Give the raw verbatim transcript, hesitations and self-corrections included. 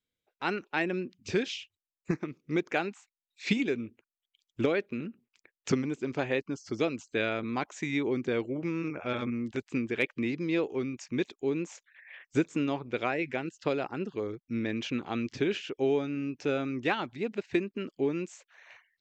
an einem Tisch mit ganz vielen Leuten, zumindest im Verhältnis zu sonst. Der Maxi und der Ruben ähm, sitzen direkt neben mir und mit uns sitzen noch drei ganz tolle andere Menschen am Tisch. Und ähm, ja, wir befinden uns